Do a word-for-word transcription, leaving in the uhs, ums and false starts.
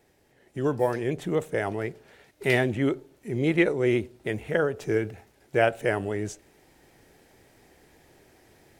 You were born into a family, and you immediately inherited that family's